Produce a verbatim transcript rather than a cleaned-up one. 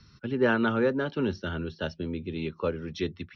ولی در نهایت نتونسته هنوز تصمیم بگیره یه کاری رو جدی